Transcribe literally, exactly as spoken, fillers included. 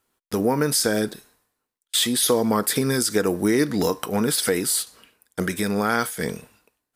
The woman said she saw Martinez get a weird look on his face and begin laughing.